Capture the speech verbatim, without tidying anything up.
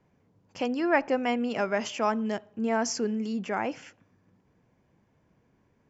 can you recommend me a restaurant near Soon Lee Drive